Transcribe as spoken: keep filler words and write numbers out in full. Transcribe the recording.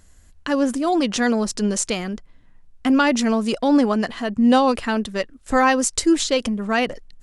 I was the only journalist in the stand, and my journal the only one that had no account of it, for I was too shaken to write it.